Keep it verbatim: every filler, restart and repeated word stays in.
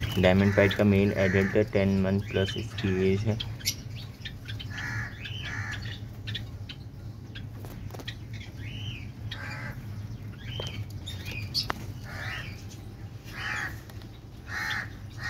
Diamond पाइट का mail adult है, ten month plus इसकी एज है।